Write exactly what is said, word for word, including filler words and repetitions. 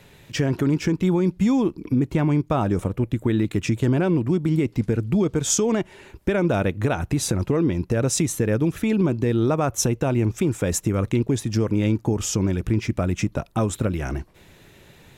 C'è anche un incentivo in più, mettiamo in palio fra tutti quelli che ci chiameranno due biglietti per due persone per andare gratis, naturalmente, ad assistere ad un film del Lavazza Italian Film Festival che in questi giorni è in corso nelle principali città australiane.